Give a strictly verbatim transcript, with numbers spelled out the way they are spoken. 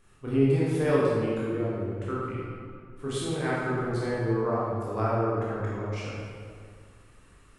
But he again failed to meet Gulielmi in Turkey, for soon after Prince Andrew arrived, the latter returned to Russia.